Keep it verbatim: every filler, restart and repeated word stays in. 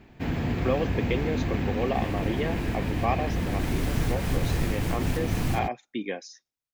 Globos pequeños con corola amarilla, agrupadas en racimos cortos, semejantes a espigas.